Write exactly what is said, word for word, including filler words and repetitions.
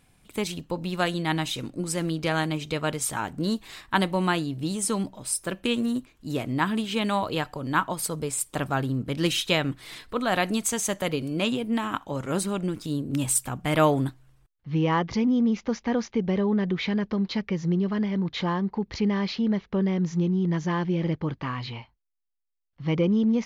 kteří pobývají na našem území déle než devadesát dní anebo mají vízum o strpění, je nahlíženo jako na osoby s trvalým bydlištěm. Podle radnice se tedy nejedná o rozhodnutí města Beroun. Vyjádření místostarosty Berouna Dušana Tomča ke zmiňovanému článku přinášíme v plném znění na závěr reportáže. Vedení města